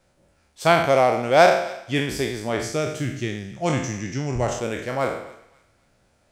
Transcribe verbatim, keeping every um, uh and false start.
Sen kararını ver, yirmi sekiz Mayıs'ta Türkiye'nin on üçüncü Cumhurbaşkanı Kemal